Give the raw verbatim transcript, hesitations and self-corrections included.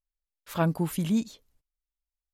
Frankofili.